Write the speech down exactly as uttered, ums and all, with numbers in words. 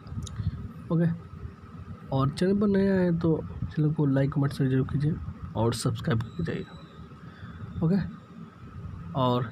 Okay, और channel पर नए आए तो चैनल को लाइक कमेंट शेयर जरूर कीजिए और सब्सक्राइब करके जाइए। ओके, और